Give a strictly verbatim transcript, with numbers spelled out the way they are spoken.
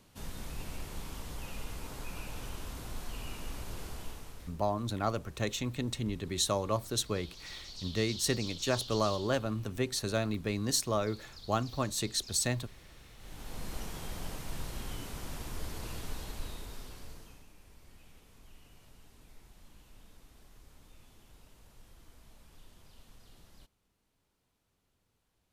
Bonds and other protection continue to be sold off this week. Indeed, sitting at just below eleven, the V I X has only been this low, one point six percent.